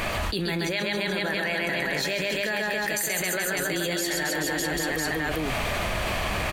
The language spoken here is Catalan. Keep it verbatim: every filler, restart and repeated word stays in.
I mengem una barreta energètica que sembla que el dia serà dur.